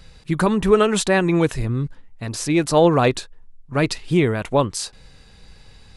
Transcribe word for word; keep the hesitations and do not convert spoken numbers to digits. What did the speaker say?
You come to an understanding with him, and see it's all right, right here at once.